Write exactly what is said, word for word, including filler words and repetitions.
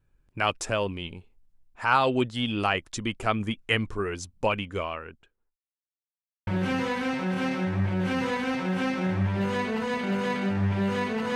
Now tell me, how would ye like to become the Emperor's bodyguard?